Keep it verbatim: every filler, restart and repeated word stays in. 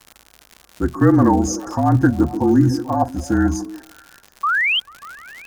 The criminals taunted the police officers